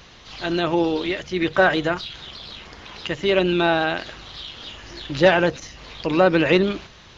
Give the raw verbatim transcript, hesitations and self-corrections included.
أنه يأتي بقاعدة كثيرا ما جعلت طلاب العلم